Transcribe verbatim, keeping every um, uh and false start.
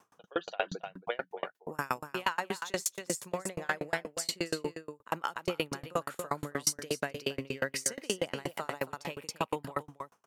the first time, but you planned for. Wow. wow. Yeah, I was yeah, just, just this morning, this morning I went, I went to, to, I'm updating my book for Omer's Day by Day in New York City, and I thought I would take a couple more